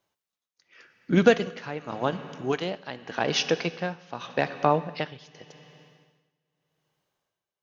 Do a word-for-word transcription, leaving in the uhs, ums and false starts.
Über den Kaimauern wurde ein dreistöckiger Fachwerkbau errichtet.